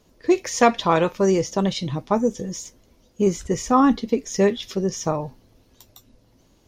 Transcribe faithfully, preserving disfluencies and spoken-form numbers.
Crick's subtitle for the astonishing hypothesis is "The Scientific Search for the Soul".